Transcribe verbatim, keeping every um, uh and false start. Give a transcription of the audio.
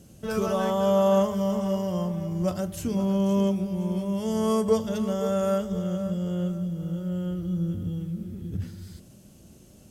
الكرام وأتوب إليه